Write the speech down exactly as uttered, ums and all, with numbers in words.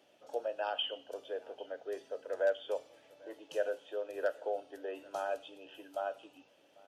come nasce un progetto come questo, attraverso le dichiarazioni, i racconti, le immagini, i filmati di